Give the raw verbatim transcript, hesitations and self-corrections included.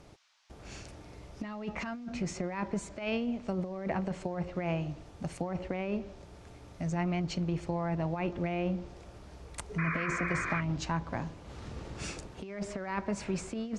Now we come to Serapis Bey, the Lord of the fourth ray. The fourth ray, as I mentioned before, the white ray in the base of the spine chakra. Here Serapis receives